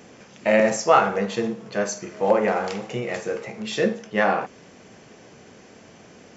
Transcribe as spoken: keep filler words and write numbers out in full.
As what I mentioned just before, yeah, I'm working as a technician. Yeah.